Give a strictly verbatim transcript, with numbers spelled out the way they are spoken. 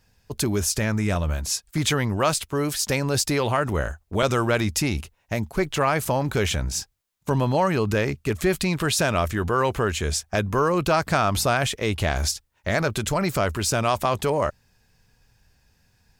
to withstand the elements, featuring rust-proof stainless steel hardware, weather-ready teak, and quick-dry foam cushions. For Memorial Day, get fifteen percent off your Burrow purchase at burrow.com slash ACAST and up to twenty-five percent off outdoor.